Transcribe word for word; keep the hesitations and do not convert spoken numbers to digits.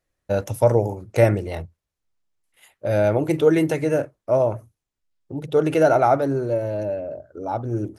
آه، تفرغ كامل يعني. آه، ممكن تقول لي انت كده اه ممكن تقول لي كده الالعاب ال- الالعاب